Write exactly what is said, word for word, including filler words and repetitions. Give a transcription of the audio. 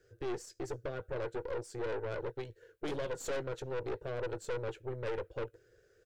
this is a byproduct of L C O, right? Like, we, we love it so much and want to be a part of it so much, we made a pod.